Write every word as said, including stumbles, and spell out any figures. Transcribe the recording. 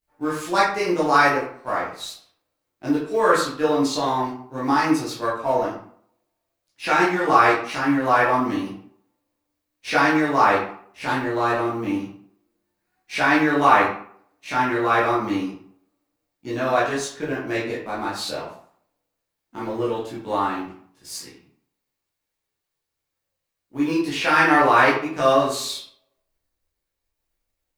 reflecting the light of Christ. And the chorus of Dylan's song reminds us of our calling. Shine your light, shine your light on me. Shine your light, shine your light on me. Shine your light, shine your light on me. You know, I just couldn't make it by myself. I'm a little too blind to see. We need to shine our light because